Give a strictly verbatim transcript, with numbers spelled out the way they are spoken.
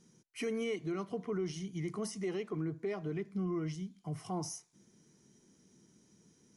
Pionnier de l'anthropologie, il est considéré comme le père de l'ethnologie en France.